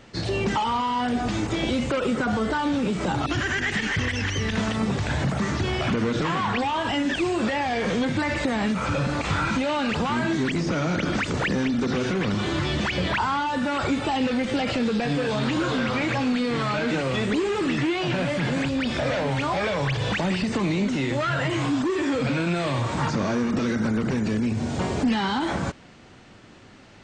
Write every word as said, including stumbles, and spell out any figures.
あー、ito isa po. Saan yung isa? Ah, one and two there. Reflection. Yun, one. Yung isa and the better one. Ah, the isa and the reflection, the better one. You look great on mirror. You look great. Hello. No? Hello. Why is she so mean to you? What I do? I don't know. So ayaw mo talaga tanggapin, Jenny? Na?